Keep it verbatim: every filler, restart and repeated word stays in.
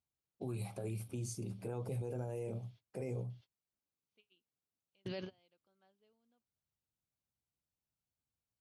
Uy, está difícil. Creo que es verdadero. Creo. Sí, es verdadero con más de uno.